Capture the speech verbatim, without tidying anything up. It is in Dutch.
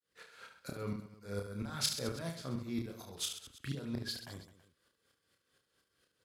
Um, uh, naast zijn werkzaamheden als pianist en